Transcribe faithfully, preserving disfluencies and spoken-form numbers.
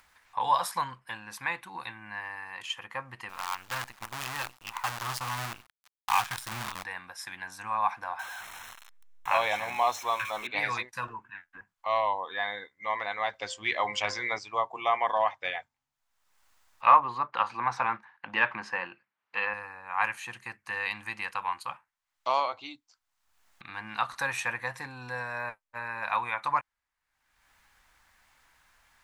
هو اصلا اللي سمعته ان الشركات بتبقى عندها تكنولوجيا لحد مثلا عشر سنين قدام، بس بينزلوها واحده واحده. اه يعني هم اصلا مجهزين اه يعني نوع من انواع التسويق، او مش عايزين ينزلوها كلها مره واحده يعني. اه بالظبط. اصل مثلا ادي لك مثال، آه عارف شركه انفيديا طبعا صح؟ اه اكيد. من اكتر الشركات اللي او يعتبر